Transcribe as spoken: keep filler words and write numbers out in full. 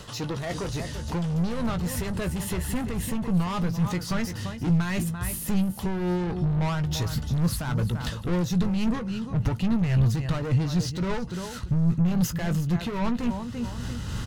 tido recorde com mil novecentas e sessenta e cinco novas infecções e mais cinco mortes no sábado. Hoje, domingo, um pouquinho menos. Vitória registrou menos casos do que ontem.